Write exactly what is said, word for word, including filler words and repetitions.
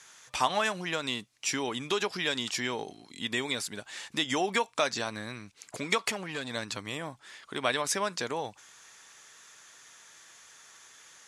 방어형 훈련이 주요, 인도적 훈련이 주요 이 내용이었습니다. 근데 요격까지 하는 공격형 훈련이라는 점이에요. 그리고 마지막 세 번째로